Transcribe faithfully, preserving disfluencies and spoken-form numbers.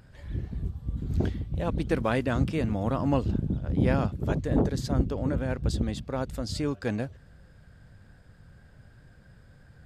Ja, Pieter, baie dankie en môre almal. Uh, ja, wat 'n interessante onderwerp as 'n mens praat van sielkunde.